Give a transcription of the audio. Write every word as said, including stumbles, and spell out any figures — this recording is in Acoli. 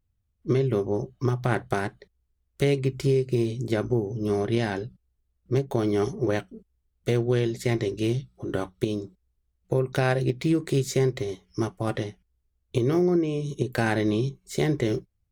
me lobo mapat pat pe gitye ki jabu nyo ryal me konyo wek pe wel centegi odok piny. Pol kare gitiyo ki cente mapote. Inongo ni i kare ni cente